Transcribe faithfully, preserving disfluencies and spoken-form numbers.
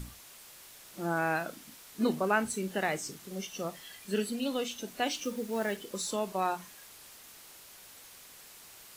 ну, балансу інтересів. Тому що зрозуміло, що те, що говорить особа